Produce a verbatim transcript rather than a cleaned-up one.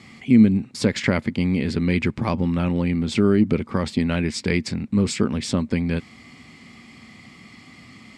Human sex trafficking is a major problem not only in Missouri but across the United States, and most certainly something that